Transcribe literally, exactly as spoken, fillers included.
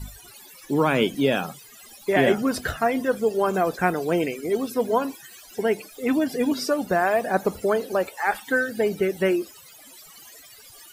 Right, yeah. yeah. Yeah, it was kind of the one that was kind of waning. It was the one, like, it was it was so bad at the point, like, after they did, they,